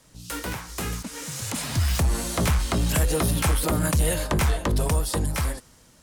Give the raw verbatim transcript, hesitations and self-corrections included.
Тратил все чувства на тех, кто вовсе не ценит.